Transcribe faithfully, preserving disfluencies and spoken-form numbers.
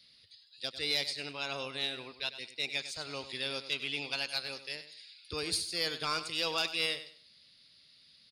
जब से ये एक्सीडेंट वगैरह हो रहे हैं रोड पे, आप देखते हैं कि अक्सर लोग गिरे होते हैं, व्हीलिंग वगैरह कर रहे होते हैं, तो इससे रुझान से ये हुआ कि